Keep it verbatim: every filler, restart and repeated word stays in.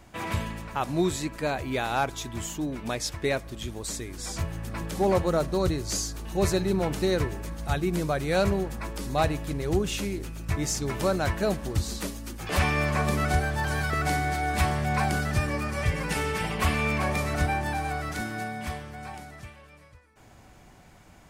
A música e a arte do Sul mais perto de vocês. Colaboradores: Roseli Monteiro, Aline Mariano, Mari Kineuchi e Silvana Campos.